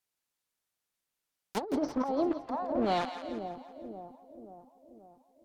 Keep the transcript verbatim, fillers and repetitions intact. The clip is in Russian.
С моим